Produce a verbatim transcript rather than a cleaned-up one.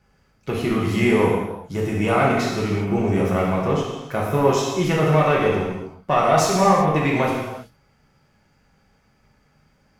το χειρουργείο για τη διάνοιξη του ελληνικού μου διαφράγματος, καθώς είχε τα θεματάκια του. Παράσημα από την πυγμαχία.